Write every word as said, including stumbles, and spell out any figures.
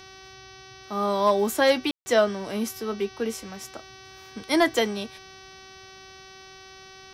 ああ、抑えピッチャーの演出はびっくりしました。えなちゃんに